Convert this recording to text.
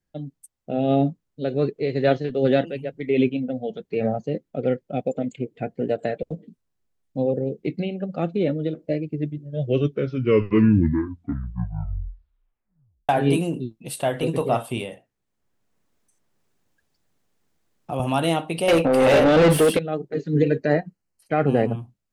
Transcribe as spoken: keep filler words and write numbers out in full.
हम अ, लगभग एक हजार से दो हजार रुपये की आपकी डेली की इनकम हो सकती है वहां से, अगर आपका काम ठीक ठाक चल जाता है तो। और इतनी इनकम काफी है, मुझे लगता है कि किसी बिजनेस में हो सकता है इससे ज्यादा भी हो जाए कभी स्टार्टिंग स्टार्टिंग तो कभी। काफी है। अब हमारे यहाँ पे क्या एक है। और मान लीजिए दो तीन लाख रुपए से मुझे लगता है स्टार्ट हो जाएगा। हम्म